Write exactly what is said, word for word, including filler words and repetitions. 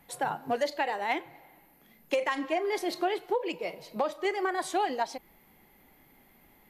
Està molt descarada, eh? Que tanquem les escoles públiques. Vostè demana sol la...